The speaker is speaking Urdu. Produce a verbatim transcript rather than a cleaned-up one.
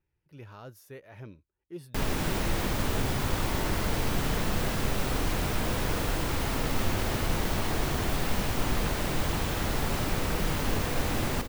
ایک لحاظ سے اہم اس